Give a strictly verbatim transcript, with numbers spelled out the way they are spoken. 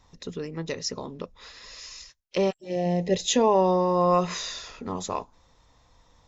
tu devi mangiare il secondo. E perciò non lo so.